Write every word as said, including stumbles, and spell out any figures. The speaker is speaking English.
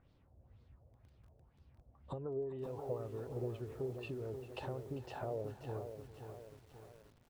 On the radio, however, it is referred to as County Tower.